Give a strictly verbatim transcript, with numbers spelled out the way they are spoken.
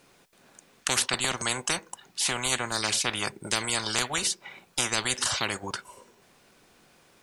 Posteriormente, se unieron a la serie Damian Lewis y David Harewood.